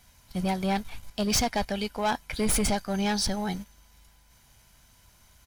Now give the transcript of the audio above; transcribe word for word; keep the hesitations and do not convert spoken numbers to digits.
Erdialdean, Eliza Katolikoa krisi sakonean zegoen.